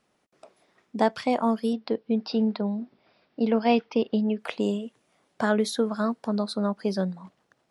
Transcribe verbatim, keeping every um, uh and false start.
D'après Henri de Huntingdon, il aurait été énucléé par le souverain pendant son emprisonnement.